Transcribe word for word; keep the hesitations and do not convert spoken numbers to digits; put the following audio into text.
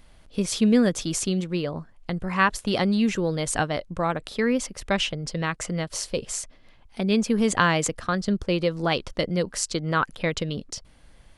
His humility seemed real, and perhaps the unusualness of it brought a curious expression to Maxineff's face, and into his eyes a contemplative light that Noakes did not care to meet.